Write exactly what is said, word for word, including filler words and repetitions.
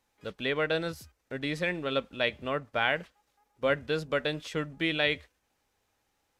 The play button is decent, well, like not bad, but this button should be like